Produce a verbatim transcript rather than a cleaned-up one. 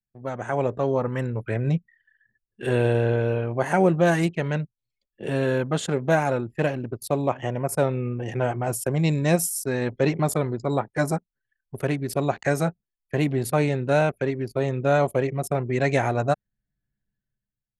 وبقى بحاول اطور منه، فاهمني؟ أه وبحاول بقى ايه كمان، أه بشرف بقى على الفرق اللي بتصلح. يعني مثلا احنا مقسمين الناس، آه، فريق مثلا بيصلح كذا، وفريق بيصلح كذا، فريق بيصين ده، فريق بيصين ده، وفريق مثلا بيراجع على ده.